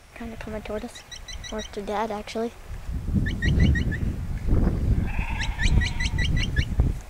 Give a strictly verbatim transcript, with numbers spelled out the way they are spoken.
Kind of coming toward us. Or to Dad, actually.